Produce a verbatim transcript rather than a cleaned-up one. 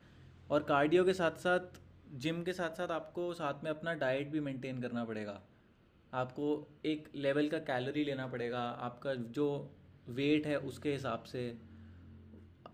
और कार्डियो के साथ साथ जिम के साथ साथ आपको साथ में अपना डाइट भी मेंटेन करना पड़ेगा। आपको एक लेवल का कैलोरी लेना पड़ेगा, आपका जो वेट है उसके हिसाब से।